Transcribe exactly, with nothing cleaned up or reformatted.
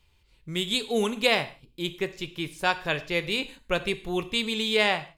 मिगी हून गै इक चकित्सा खर्चे दी प्रतिपूर्ति मिली ऐ।